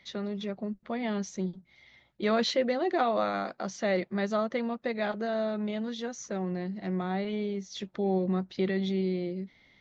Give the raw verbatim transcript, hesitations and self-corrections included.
deixando de acompanhar, assim. E eu achei bem legal a, a série, mas ela tem uma pegada menos de ação, né? É mais, tipo, uma pira de